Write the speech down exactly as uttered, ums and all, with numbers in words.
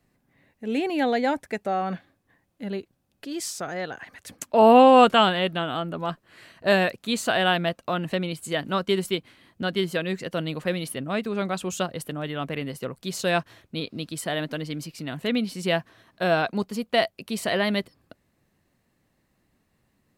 Linjalla jatketaan, eli kissaeläimet. Oo, tää on Ednan antama. Ö, kissaeläimet on feministisiä. No tietysti, no tietysti on yksi, että on niinku feministinen noituus on kasvussa, ja sitten noidilla on perinteisesti ollut kissoja, niin, niin kissaeläimet on esimerkiksi siksi ne on feministisiä. Ö, mutta sitten kissaeläimet